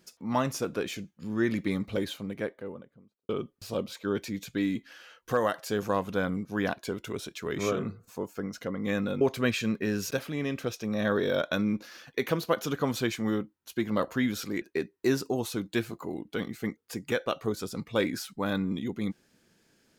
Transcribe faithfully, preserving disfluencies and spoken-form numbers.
mindset that should really be in place from the get-go when it comes to cybersecurity, to be proactive rather than reactive to a situation right. for things coming in. And automation is definitely an interesting area. And it comes back to the conversation we were speaking about previously. It is also difficult, don't you think, to get that process in place when you're being